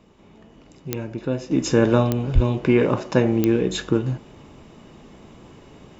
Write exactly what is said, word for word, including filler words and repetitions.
ya because it's a long long period of time you at school